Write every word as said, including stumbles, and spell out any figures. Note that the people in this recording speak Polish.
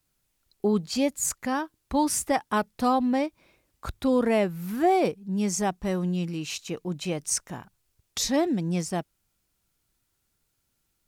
U dziecka puste atomy, które wy nie zapełniliście u dziecka. Czym nie zapełniliście?